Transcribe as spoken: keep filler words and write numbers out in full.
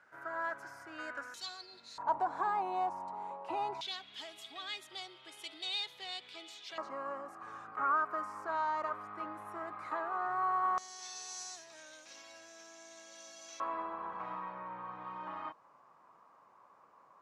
Far to see the son of the highest king, shepherds, wise men with significant treasures, prophesied of things to come.